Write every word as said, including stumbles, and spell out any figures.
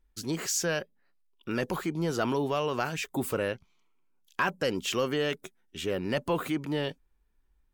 Z nich se nepochybně zamlouval váš kufr a ten člověk, že nepochybně